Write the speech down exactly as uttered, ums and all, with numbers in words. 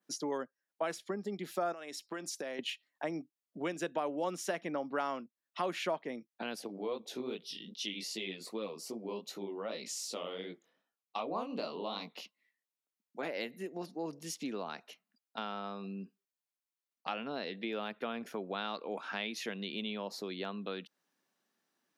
Tour by sprinting to third on a sprint stage and wins it by one second on Brown. How shocking. And it's a World Tour G- GC as well. It's a World Tour race. So I wonder, like, where what, what would this be like? Um, I don't know. It'd be like going for Wout or Hayter in the Ineos or Jumbo.